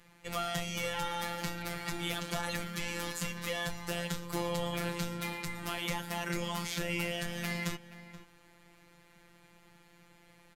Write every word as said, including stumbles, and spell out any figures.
Моя, я полюбил тебя такой, моя хорошая.